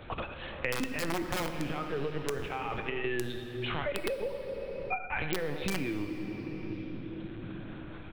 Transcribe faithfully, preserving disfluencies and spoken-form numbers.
And every punk who's out there looking for a job is trying to get one. I guarantee you,